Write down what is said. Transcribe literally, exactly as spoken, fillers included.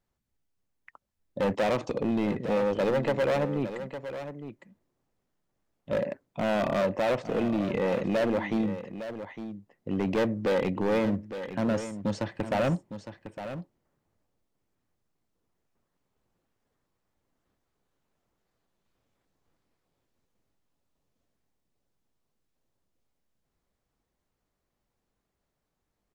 آه، تعرف تقول لي آه، غالبا كده فرق واحد ليك. اه اه آه، تعرف تقول لي آه، اللاعب الوحيد اللي جاب اجوان خمس نسخ كاس عالم؟